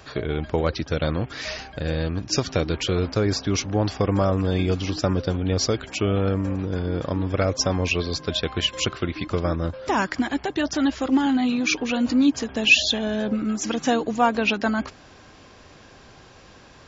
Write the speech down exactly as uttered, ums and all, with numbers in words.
połaci terenu. Co wtedy? Czy to jest już błąd formalny i odrzucamy ten wniosek, czy on wraca, może zostać jakoś przekwalifikowany? Tak, na etapie oceny formalnej już urzędnicy też zwracają uwagę, że dana